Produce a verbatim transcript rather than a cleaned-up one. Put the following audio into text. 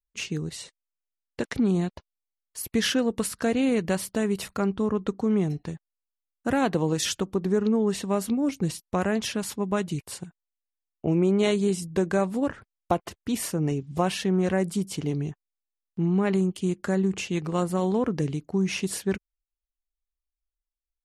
училась. Так нет. Спешила поскорее доставить в контору документы. Радовалась, что подвернулась возможность пораньше освободиться. «У меня есть договор, подписанный вашими родителями». Маленькие колючие глаза лорда ликующе сверкали.